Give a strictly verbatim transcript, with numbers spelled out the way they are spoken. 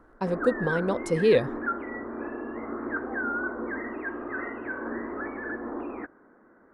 I've a good mind not to hear.